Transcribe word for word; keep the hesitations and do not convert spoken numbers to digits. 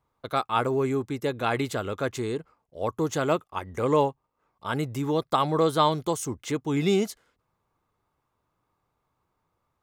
ताका आडवो येवपी त्या गाडी चालकाचेर ऑटो चालक आड्डलो आनी दिवो तांबडो जावन तो सुटचे पयलींच